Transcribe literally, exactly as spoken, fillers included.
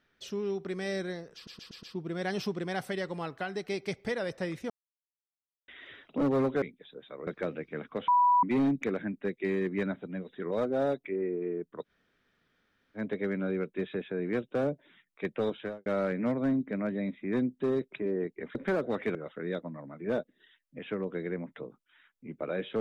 Su primer, su, su primer año, su primera feria como alcalde. ¿Qué, qué espera de esta edición? Bueno, pues lo que, que se desarrolle el alcalde, que las cosas bien, que la gente que viene a hacer negocio lo haga, que la gente que viene a divertirse se divierta, que todo se haga en orden, que no haya incidentes, que, que espera cualquier feria con normalidad. Eso es lo que queremos todos. Y para eso